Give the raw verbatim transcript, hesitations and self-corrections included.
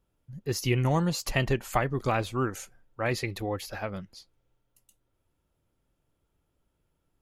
is the enormous tented fiberglass roof rising towards the heavens.